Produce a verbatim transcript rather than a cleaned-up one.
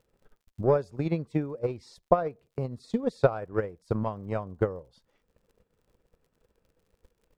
was leading to a spike in suicide rates among young girls.